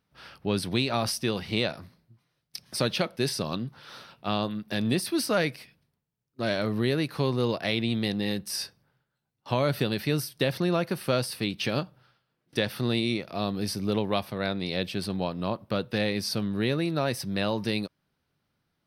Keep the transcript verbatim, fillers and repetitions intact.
was We Are Still Here. So I chucked this on, um, and this was like, like a really cool little eighty minute horror film. It feels definitely like a first feature. Definitely um, is a little rough around the edges and whatnot, but there is some really nice melding